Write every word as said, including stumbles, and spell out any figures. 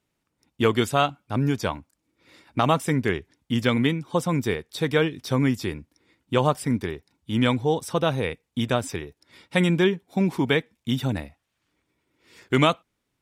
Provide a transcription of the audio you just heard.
여교사 남유정, 남학생들 이정민, 허성재, 최결, 정의진, 여학생들 이명호, 서다혜, 이다슬, 행인들 홍후백, 이현애. 음악